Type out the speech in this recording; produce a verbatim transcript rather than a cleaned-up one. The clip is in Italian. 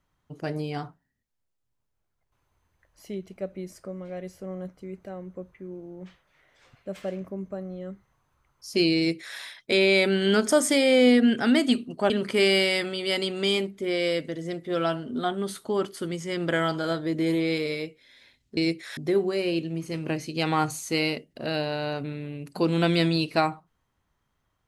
compagnia. Sì, ti capisco, magari sono un'attività un po' più da fare in compagnia. Sì, e, mh, non so se mh, a me di qualche film che mi viene in mente, per esempio l'an- l'anno scorso mi sembra ero andata a vedere eh, The Whale, mi sembra si chiamasse, ehm, con una mia amica.